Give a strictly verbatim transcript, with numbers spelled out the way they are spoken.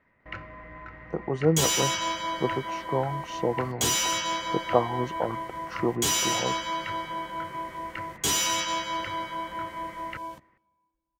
It was in that list, with its strong southern roots, that Darrow's art truly applied.